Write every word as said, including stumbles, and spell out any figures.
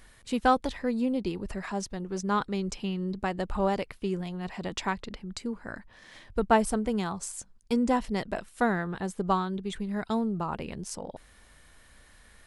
She felt that her unity with her husband was not maintained by the poetic feeling that had attracted him to her, but by something else, indefinite but firm as the bond between her own body and soul.